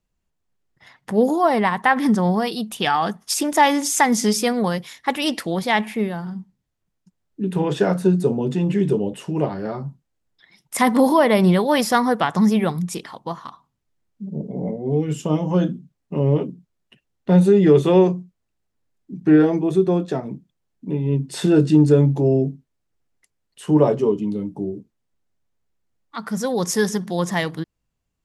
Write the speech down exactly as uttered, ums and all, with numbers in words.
不会啦，大便怎么会一条？青菜是膳食纤维，它就一坨下去啊。一坨下次怎么进去怎么出来啊？才不会嘞！你的胃酸会把东西溶解，好不好？哦，胃酸会，呃，但是有时候别人不是都讲，你吃了金针菇出来就有金针菇。啊，可是我吃的是菠菜，又不是。